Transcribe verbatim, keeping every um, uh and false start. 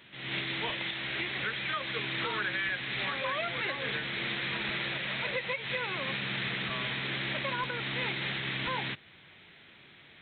Well, there's still some four and a half, four and a half. What did they do?